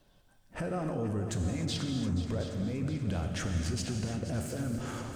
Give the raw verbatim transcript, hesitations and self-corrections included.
Head on over to mainstream with brett maybe dot transistor dot f m